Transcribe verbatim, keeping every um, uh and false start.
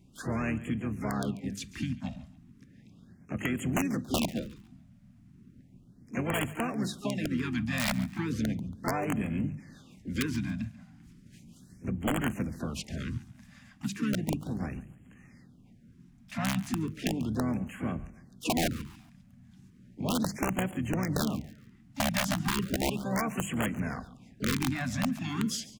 trying to divide its people. Okay, it's really the priesthood. And what I thought was funny the other day when President Biden visited the border for the first time was trying to be polite, trying to appeal to Donald Trump. Gee, why does Trump have to join him? He doesn't need a political office right now. Maybe he has influence.